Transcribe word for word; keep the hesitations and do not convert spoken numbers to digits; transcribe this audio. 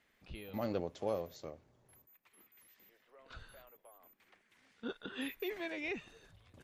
Kill. I'm on level twelve, so. Your drone has found a bomb. He finna get.